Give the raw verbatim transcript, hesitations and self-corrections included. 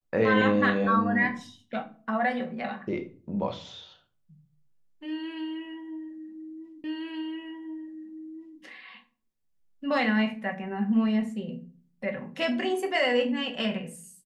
Ajá, Eh, ahora yo, ahora yo, ya va. sí, vos. Bueno, esta que no es muy así, pero ¿qué príncipe de Disney eres?